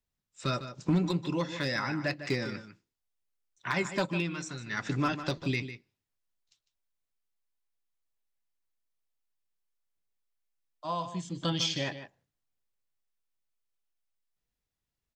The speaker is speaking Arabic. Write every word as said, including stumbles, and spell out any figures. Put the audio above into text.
فممكن تروح عندك عايز تاكل ايه مثلا، يعني في دماغك تاكل ايه؟ اه، في سلطان الشام.